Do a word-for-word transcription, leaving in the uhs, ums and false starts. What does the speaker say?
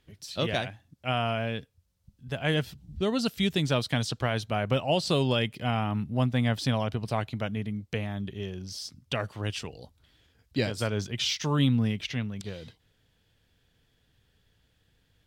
Okay. Yeah. Uh, the, I have, there was a few things I was kind of surprised by, but also like um, one thing I've seen a lot of people talking about needing banned is Dark Ritual. Yes. Because that is extremely, extremely good.